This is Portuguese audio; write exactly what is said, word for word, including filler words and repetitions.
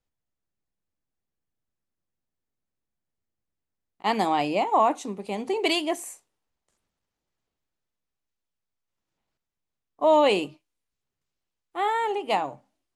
Ah, não, aí é ótimo, porque não tem brigas. Oi. Ah, legal.